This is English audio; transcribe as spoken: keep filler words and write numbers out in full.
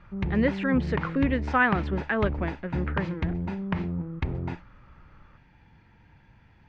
and this room's secluded silence was eloquent of imprisonment.